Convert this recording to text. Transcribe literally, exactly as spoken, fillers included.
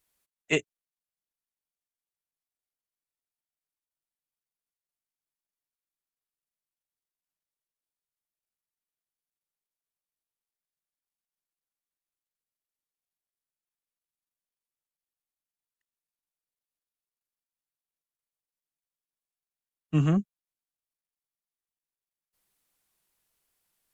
Eh, ujú.